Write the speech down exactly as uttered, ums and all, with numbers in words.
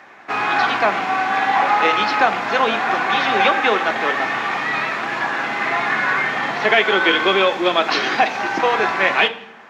いちじかん、えー、にじかんゼロいっぷんにじゅうよんびょうになっております。世界記録よりごびょう上回っております。はい、そうですね。はい。